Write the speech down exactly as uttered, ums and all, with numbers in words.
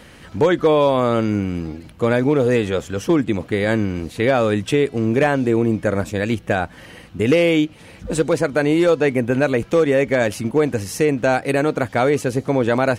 Voy con, con algunos de ellos, los últimos que han llegado. El Che, un grande, un internacionalista de ley. No se puede ser tan idiota, hay que entender la historia. Década del cincuenta, sesenta, eran otras cabezas. Es como llamar a,